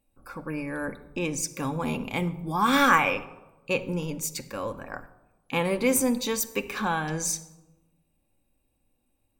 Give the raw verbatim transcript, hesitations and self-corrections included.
career is going and why it needs to go there. And it isn't just because